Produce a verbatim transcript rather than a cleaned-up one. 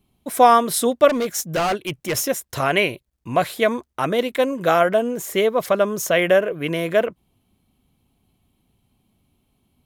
Trufarm super mix दाल् इत्यस्य स्थाने मह्यं अमेरिकन् गार्डन् सेवफलम् सैडर् विनेगर्